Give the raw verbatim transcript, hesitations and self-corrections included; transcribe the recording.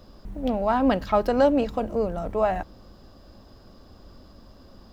หนูว่าเหมือนเขาจะเริ่มมีคนอื่นแล้วด้วยอะ